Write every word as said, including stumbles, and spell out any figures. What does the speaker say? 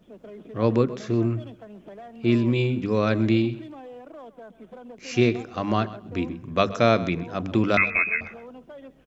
Robert Soon, Hilmi Johandi, Sheikh Ahmad bin Bakar bin Abdullah